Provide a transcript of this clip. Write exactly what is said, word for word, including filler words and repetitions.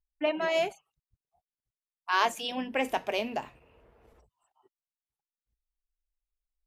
El problema es, ah, sí, un prestaprenda.